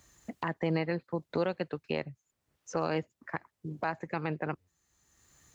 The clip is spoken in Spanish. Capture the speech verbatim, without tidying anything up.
a tener el futuro que tú quieres. Eso es básicamente lo